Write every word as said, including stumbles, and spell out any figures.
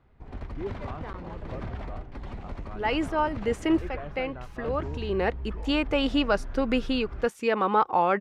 Lysol डिसिन्फेक्टेण्ट् floor cleaner इत्येतैः वस्तुभिः युक्तस्य मम आर्डर्